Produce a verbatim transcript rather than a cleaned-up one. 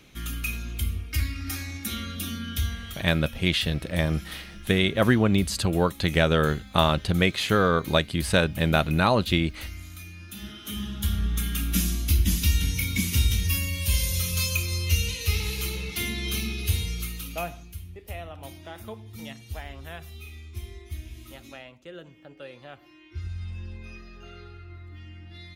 and the patient, and they everyone needs to work together uh, to make sure, like you said in that analogy, Rồi, tiếp theo là một ca khúc nhạc vàng ha. Nhạc vàng Chế Linh, Thanh Tuyền ha.